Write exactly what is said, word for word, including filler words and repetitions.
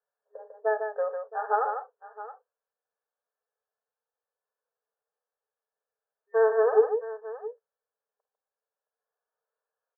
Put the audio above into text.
Exacto. Ajá, ajá. Uh-huh, uh-huh.